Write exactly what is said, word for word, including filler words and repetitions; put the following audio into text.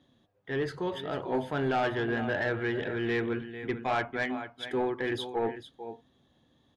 Telescopes are often larger than the average available department store telescope.